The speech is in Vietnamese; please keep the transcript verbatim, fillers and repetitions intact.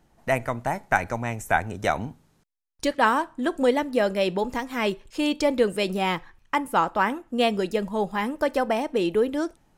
đang công tác tại Công an xã Nghĩa Dõng. Trước đó, lúc mười lăm giờ ngày bốn tháng hai, khi trên đường về nhà, anh Võ Toán nghe người dân hô hoán có cháu bé bị đuối nước